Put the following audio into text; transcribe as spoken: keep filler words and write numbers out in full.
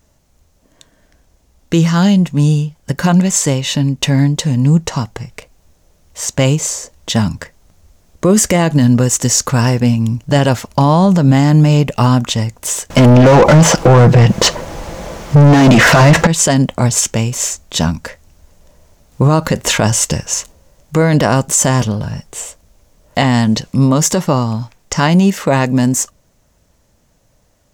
Behind me, the conversation turned to a new topic: space junk. Bruce Gagnon was describing that of all the man-made objects in low Earth orbit, ninety-five percent are space junk. Rocket thrusters, burned-out satellites, and, most of all, tiny fragments